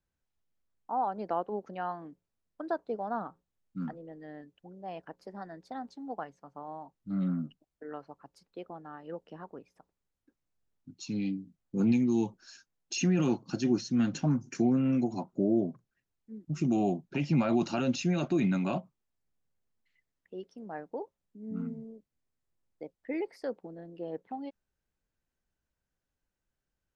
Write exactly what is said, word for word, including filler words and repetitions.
아, 아니, 나도 그냥 혼자 뛰거나 음, 아니면은 동네에 같이 사는 친한 친구가 있어서 음, 불러서 같이 뛰거나 이렇게 하고 있어. 그치. 러닝도 취미로 가지고 있으면 참 좋은 것 같고, 음. 혹시 뭐, 베이킹 말고 다른 취미가 또 있는가? 베이킹 말고? 음, 음, 넷플릭스 보는 게 평일